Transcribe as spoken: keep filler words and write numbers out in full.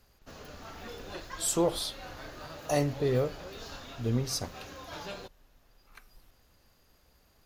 Source: A N P E deux mille cinq.